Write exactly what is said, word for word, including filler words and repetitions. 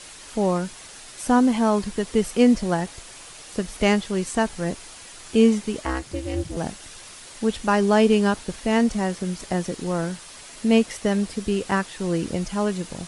For some held that this intellect, substantially separate, is the active intellect, which by lighting up the phantasms, as it were, makes them to be actually intelligible.